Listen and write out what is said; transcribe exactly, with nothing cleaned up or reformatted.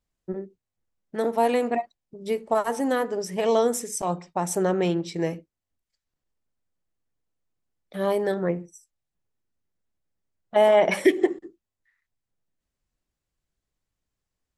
Não vai lembrar de quase nada, os relances só que passam na mente, né? Ai, não, mas. É,